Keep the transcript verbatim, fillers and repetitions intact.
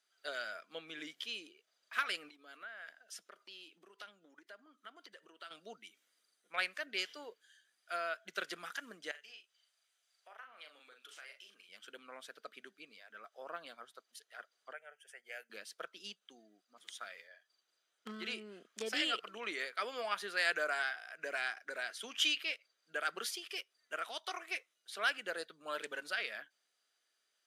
uh, memiliki hal yang dimana seperti berutang budi, namun, namun tidak berutang budi, melainkan dia itu uh, diterjemahkan menjadi orang yang membantu saya ini, yang sudah menolong saya tetap hidup ini adalah orang yang harus tetap orang yang harus saya jaga. Seperti itu maksud saya. Hmm, jadi, jadi saya nggak peduli ya, kamu mau ngasih saya darah darah darah suci kek, darah bersih kek, darah kotor kek, selagi darah itu mengalir di badan saya,